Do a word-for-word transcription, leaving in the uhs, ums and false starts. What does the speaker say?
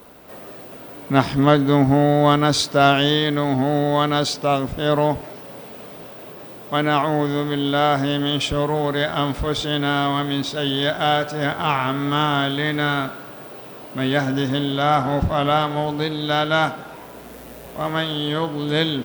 نحمده ونستعينه ونستغفره ونعوذ بالله من شرور أنفسنا ومن سيئات أعمالنا، من يهده الله فلا مضل له ومن يضلل